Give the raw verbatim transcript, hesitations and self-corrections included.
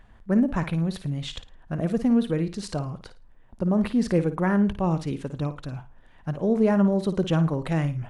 When the packing was finished and everything was ready to start, the monkeys gave a grand party for the doctor, and all the animals of the jungle came.